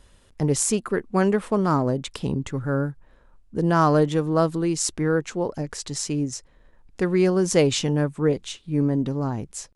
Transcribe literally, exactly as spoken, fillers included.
And a secret, wonderful knowledge came to her, the knowledge of lovely spiritual ecstasies, the realization of rich human delights.